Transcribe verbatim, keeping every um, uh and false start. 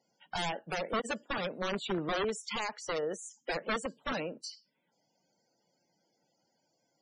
Uh, there is a point, once you raise taxes, there is a point